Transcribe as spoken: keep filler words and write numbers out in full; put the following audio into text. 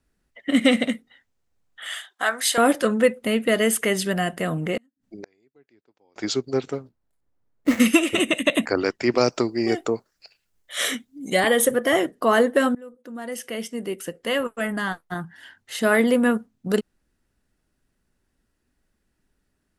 I am sure तुम भी इतने ही प्यारे स्केच बनाते होंगे। नहीं, बट ये तो बहुत ही सुंदर था। गलत ही बात हो गई है तो। यार ऐसे पता है कॉल पे हम लोग तुम्हारे स्केच नहीं देख सकते वरना श्योरली मैं